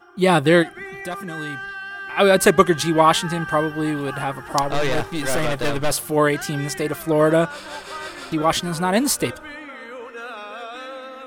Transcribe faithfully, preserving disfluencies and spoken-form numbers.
Yeah, they're definitely. I'd say Booker G. Washington probably would have a problem oh, yeah. with saying that they're them. the best four A team in the state of Florida. G. Washington's not in the state.